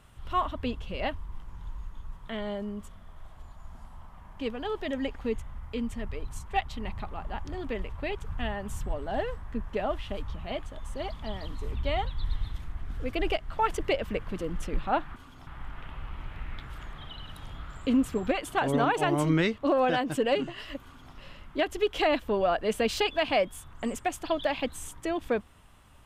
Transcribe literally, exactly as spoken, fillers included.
part her beak here and give a little bit of liquid into her beak. Stretch her neck up like that, a little bit of liquid, and swallow. Good girl, shake your head, that's it, and do it again. We're going to get quite a bit of liquid into her. In small bits, that's or nice. On, or on me. Or on Anthony. You have to be careful like this. They shake their heads, and it's best to hold their heads still for